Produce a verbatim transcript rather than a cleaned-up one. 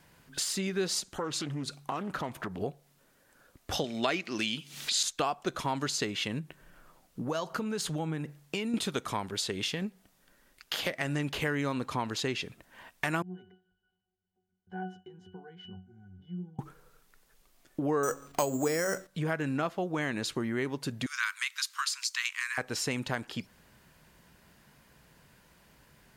see this person who's uncomfortable, politely stop the conversation, welcome this woman into the conversation, ca- and then carry on the conversation. And I'm like, that's inspirational. You were aware, you had enough awareness where you were able to do that, make this person stay, and at the same time keep